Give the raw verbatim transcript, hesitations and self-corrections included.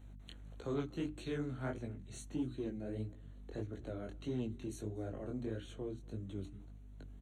Тоглолтыг Кевин Харлан, Стив Кер нарын тайлбартаагаар ти эн ти сувгаар орон дээр шууд дамжуулна.